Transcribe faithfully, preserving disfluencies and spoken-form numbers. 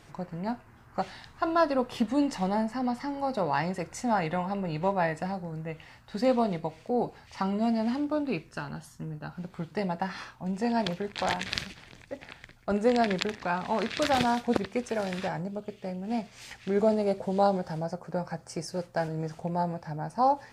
거든요. 그러니까 한마디로 기분 전환 삼아 산 거죠. 와인색 치마 이런 거 한번 입어봐야지 하고. 근데 두세 번 입었고 작년에는 한 번도 입지 않았습니다. 근데 볼 때마다 언젠간 입을 거야. 언젠간 입을 거야. 어 이쁘잖아. 곧 입겠지라고 했는데 안 입었기 때문에 물건에게 고마움을 담아서 그동안 같이 있었다는 의미에서 고마움을 담아서